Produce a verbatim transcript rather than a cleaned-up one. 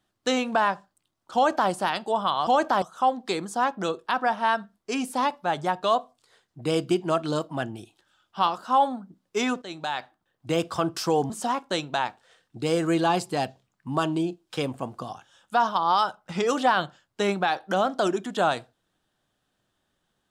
Tiền bạc, khối tài sản của họ, khối tài không kiểm soát được Abraham, Isaac và Jacob. They did not love money. Họ không yêu tiền bạc. They control, kiểm soát tiền bạc. They realized that money came from God. Và họ hiểu rằng tiền bạc đến từ Đức Chúa Trời.